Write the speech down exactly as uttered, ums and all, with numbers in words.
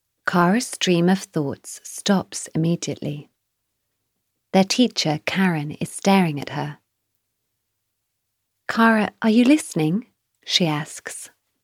Kara's stream of thoughts stops immediately. Their teacher, Karen, is staring at her. "Kara, are you listening?" she asks.